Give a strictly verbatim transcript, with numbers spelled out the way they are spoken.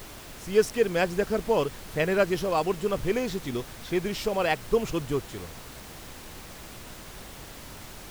সিএসকের match দেখার পর ফ্যানেরা যেসব আবর্জনা ফেলে এসেছিল সে দৃশ্য আমার একদম সহ্য হচ্ছিল না।